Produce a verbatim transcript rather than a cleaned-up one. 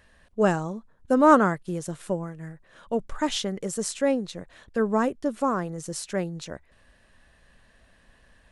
Well, the monarchy is a foreigner. Oppression is a stranger. The right divine is a stranger.